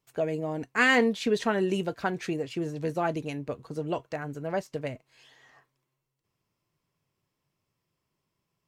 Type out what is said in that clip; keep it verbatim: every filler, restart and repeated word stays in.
going on, and she was trying to leave a country that she was residing in, but because of lockdowns and the rest of it.